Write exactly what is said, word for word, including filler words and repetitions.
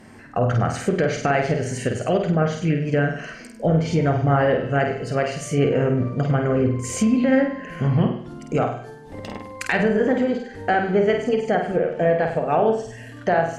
Automas Futterspeicher, das ist für das Automas-Spiel wieder. Und hier nochmal, soweit ich das sehe, ähm, nochmal neue Ziele. Mhm. Ja, also es ist natürlich, ähm, wir setzen jetzt dafür, äh, da voraus, dass